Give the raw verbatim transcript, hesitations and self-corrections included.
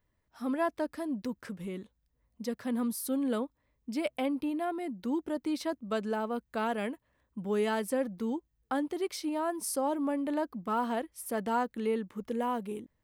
हमरा तखन दुख भेल जखन हम सुनलहुँ जे एंटीनामे दू प्रतिशत बदलावक कारण वोयाजर दू अन्तरिक्ष यान सौर मण्डलक बाहर सदाक लेल भुतला गेल।